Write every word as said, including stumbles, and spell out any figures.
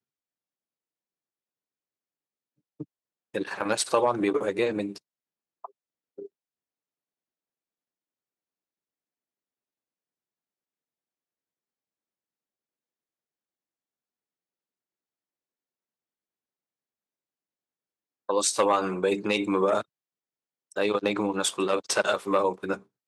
الحماس طبعا بيبقى جامد. خلاص طبعا بقيت نجم بقى. ايوه نجم والناس كلها بتسقف بقى وكده.